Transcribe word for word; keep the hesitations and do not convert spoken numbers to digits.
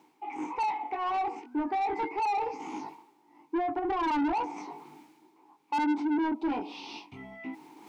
Next step, guys, you're going to place your bananas onto your dish.